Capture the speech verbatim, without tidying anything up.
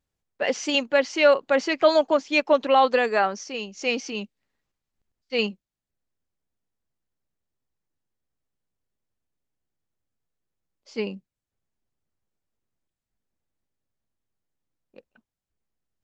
Pa- Sim, pareceu, pareceu que ele não conseguia controlar o dragão. Sim, sim, sim, sim. Sim.